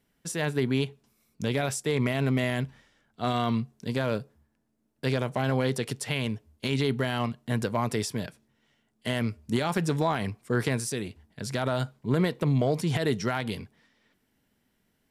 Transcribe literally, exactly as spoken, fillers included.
as they be. They gotta stay man to man. Um, they gotta they gotta find a way to contain A J Brown and Devontae Smith. And the offensive line for Kansas City has gotta limit the multi-headed dragon.